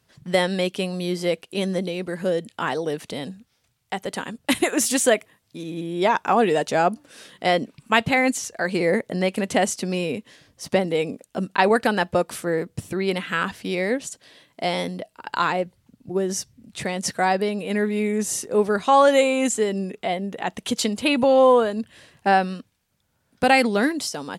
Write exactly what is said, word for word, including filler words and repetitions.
them making music in the neighborhood I lived in at the time. And it was just like, yeah, I want to do that job. And my parents are here and they can attest to me spending, um, I worked on that book for three and a half years and I was transcribing interviews over holidays and, and at the kitchen table. And, um, but I learned so much.